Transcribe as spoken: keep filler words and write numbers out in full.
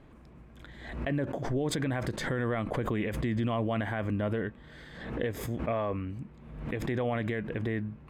And the Wolves are going to have to turn around quickly if they do not want to have another, if um, if they don't want to get, if they